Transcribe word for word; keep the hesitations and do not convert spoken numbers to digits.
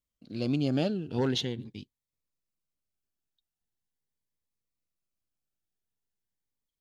لامين يامال هو اللي شايل البيت.